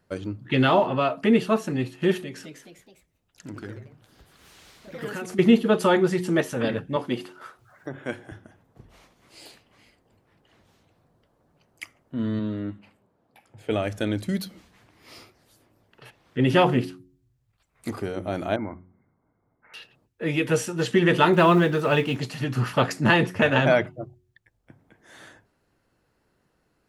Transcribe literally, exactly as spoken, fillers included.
Genau, aber bin ich trotzdem nicht. Hilft nichts. Nix, nix, nix. Okay. Du kannst mich nicht überzeugen, dass ich zum Messer werde. Noch nicht. hm, vielleicht eine Tüte? Bin ich auch nicht. Okay, ein Eimer. Das, das Spiel wird lang dauern, wenn du alle Gegenstände durchfragst. Nein, kein Eimer. Ja, klar.